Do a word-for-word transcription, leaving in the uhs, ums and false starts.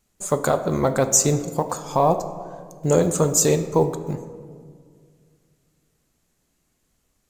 vergab im Magazin Rock Hard neun von zehn Punkten.